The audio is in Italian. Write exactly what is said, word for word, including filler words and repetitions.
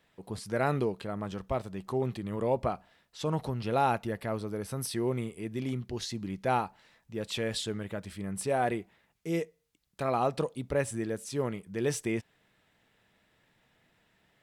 considerando che la maggior parte dei conti in Europa sono congelati a causa delle sanzioni e dell'impossibilità di accesso ai mercati finanziari e, tra l'altro, i prezzi delle azioni delle stesse